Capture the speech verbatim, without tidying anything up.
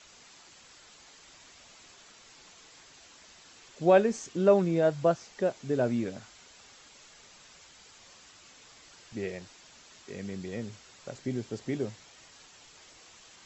¿Cuál es la unidad básica de la vida? Bien, bien, bien, bien. Estás pilo, estás pilo.